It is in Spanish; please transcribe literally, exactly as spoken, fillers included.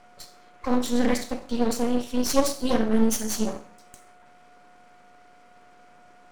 con sus respectivos edificios y organización.